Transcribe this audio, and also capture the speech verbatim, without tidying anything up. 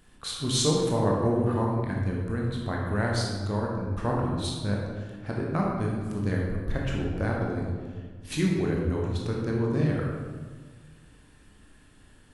who so far overhung at their brinks by grass and garden produce that, had it not been for their perpetual babbling, few would have noticed that they were there.